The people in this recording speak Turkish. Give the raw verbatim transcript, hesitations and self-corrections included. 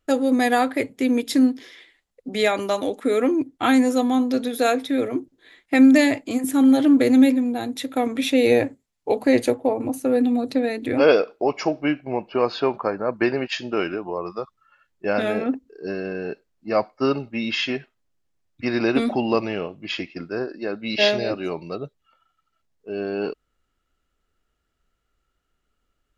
Kitabı merak ettiğim için bir yandan okuyorum. Aynı zamanda düzeltiyorum. Hem de insanların benim elimden çıkan bir şeyi okuyacak olması beni motive ediyor. Evet, o çok büyük bir motivasyon kaynağı. Benim için de öyle bu arada. Yani Evet. e, yaptığın bir işi birileri Hı, kullanıyor bir şekilde. Yani bir işine evet. yarıyor onları. E,